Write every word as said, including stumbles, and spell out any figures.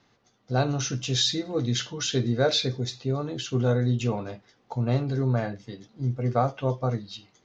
L'anno successivo discusse diverse questioni sulla religione con Andrew Melville in privato a Parigi.